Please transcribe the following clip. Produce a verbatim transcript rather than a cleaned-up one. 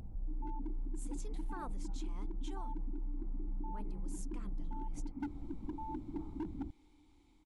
Sit in father's chair, John. Wendy was scandalised.